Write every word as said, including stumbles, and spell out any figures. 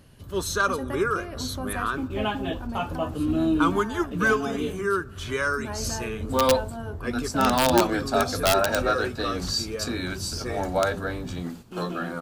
Full set of lyrics, man. You're not going to talk about the moon. And when you really hear Jerry sing, well, that's not all I'm going to talk about. I have other things too. It's a more wide-ranging program.